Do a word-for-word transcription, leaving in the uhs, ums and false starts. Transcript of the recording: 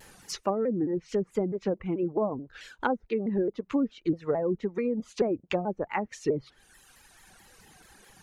Foreign Minister Senator Penny Wong, asking her to push Israel to reinstate Gaza access.